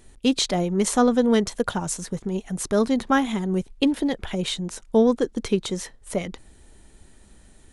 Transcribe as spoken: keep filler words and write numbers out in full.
Each day Miss Sullivan went to the classes with me and spelled into my hand with infinite patience all that the teachers said.